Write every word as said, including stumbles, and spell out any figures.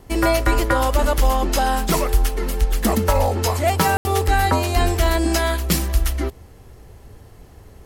Take